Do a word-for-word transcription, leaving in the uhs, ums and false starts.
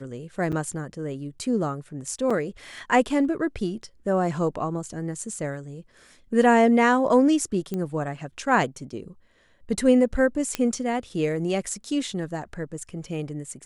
for I must not delay you too long from the story, I can but repeat, though I hope almost unnecessarily, that I am now only speaking of what I have tried to do. Between the purpose hinted at here and the execution of that purpose contained in this